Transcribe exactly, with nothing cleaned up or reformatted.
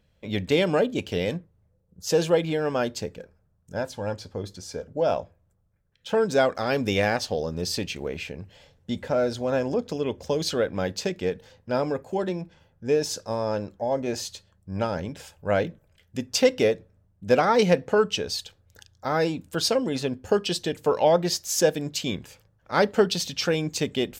You're damn right you can. It says right here on my ticket. That's where I'm supposed to sit. Well, turns out I'm the asshole in this situation, because when I looked a little closer at my ticket, now I'm recording this on August ninth, right? The ticket that I had purchased, I, for some reason, purchased it for August seventeenth. I purchased a train ticket